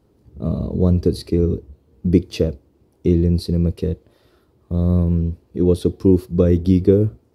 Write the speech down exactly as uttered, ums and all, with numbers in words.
uh, One Third Scale Big Chap Alien Cinema Cat. Um, it was approved by Giga